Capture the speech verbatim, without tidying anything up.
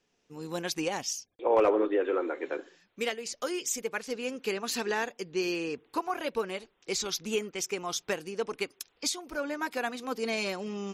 Muy buenos días. Hola, buenos días, Yolanda, ¿qué tal? Mira, Luis, hoy, si te parece bien, queremos hablar de cómo reponer esos dientes que hemos perdido, porque es un problema que ahora mismo tiene un